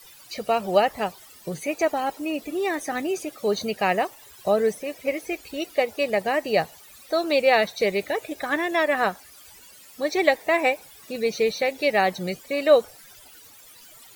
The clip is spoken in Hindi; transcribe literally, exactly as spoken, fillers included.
छुपा हुआ था, उसे जब आपने इतनी आसानी से खोज निकाला और उसे फिर से ठीक करके लगा दिया तो मेरे आश्चर्य का ठिकाना न रहा। मुझे लगता है कि विशेषज्ञ राजमिस्त्री लोग